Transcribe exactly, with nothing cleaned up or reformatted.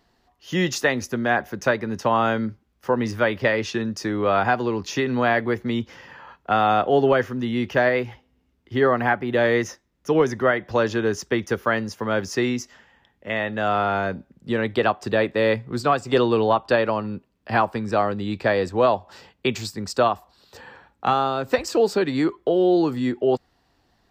Huge thanks to Matt for taking the time from his vacation to uh, have a little chin wag with me uh, all the way from the U K here on Happy Days. It's always a great pleasure to speak to friends from overseas and, uh, you know, get up to date there. It was nice to get a little update on how things are in the U K as well. Interesting stuff. Uh, thanks also to you, all of you.